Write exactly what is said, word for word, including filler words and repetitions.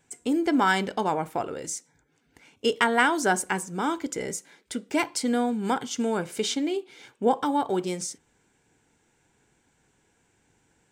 in the mind of our followers. It allows us as marketers to get to know much more efficiently what our audience